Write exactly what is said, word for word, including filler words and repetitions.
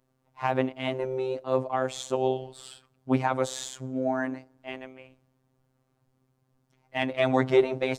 have an enemy of our souls. We have a sworn enemy. And, and we're getting basically